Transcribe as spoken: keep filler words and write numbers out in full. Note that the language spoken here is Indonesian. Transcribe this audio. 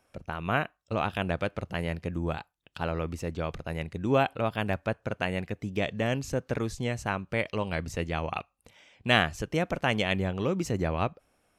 Pertama, lo akan dapat pertanyaan kedua. Kalau lo bisa jawab pertanyaan kedua, lo akan dapat pertanyaan ketiga dan seterusnya sampai lo nggak bisa jawab. Nah, setiap pertanyaan yang lo bisa jawab,